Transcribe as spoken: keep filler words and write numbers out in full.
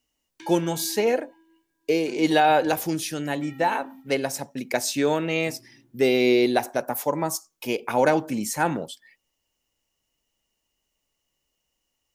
conocer eh, la, la funcionalidad de las aplicaciones, de las plataformas que ahora utilizamos.